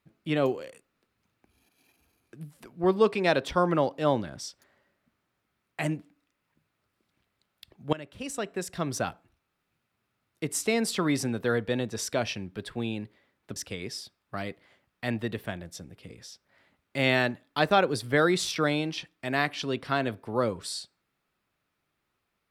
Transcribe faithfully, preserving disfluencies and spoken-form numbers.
you know, we're looking at a terminal illness. And when a case like this comes up, it stands to reason that there had been a discussion between this case, right, and the defendants in the case. And I thought it was very strange and actually kind of gross